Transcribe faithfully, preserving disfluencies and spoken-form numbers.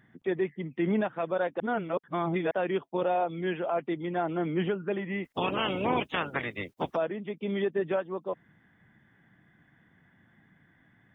چې د کیمتمینه خبره کنه نو هیله تاریخ پورا میج اټی مینا نه میجل دلی دي او نه نور چل دلی دي او پارین چې کیمیته جاج وکړه